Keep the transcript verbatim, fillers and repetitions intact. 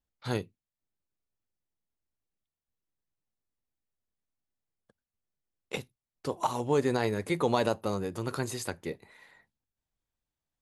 はい。えっと、あ、覚えてないな。結構前だったので、どんな感じでしたっけ？